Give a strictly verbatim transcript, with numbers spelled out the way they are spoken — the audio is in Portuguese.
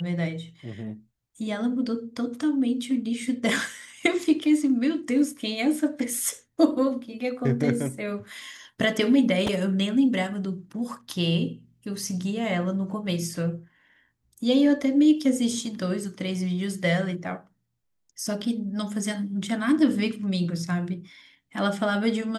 verdade. Uhum. E ela mudou totalmente o nicho dela. Eu fiquei assim, meu Deus, quem é essa pessoa? O que que aconteceu? Pra ter uma ideia, eu nem lembrava do porquê eu seguia ela no começo. E aí eu até meio que assisti dois ou três vídeos dela e tal. Só que não fazia, não tinha nada a ver comigo, sabe? Ela falava de uma